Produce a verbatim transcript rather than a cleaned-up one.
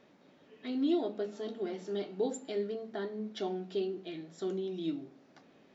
I knew a person who has met both Alvin Tan Cheong Kheng and Sonny Liew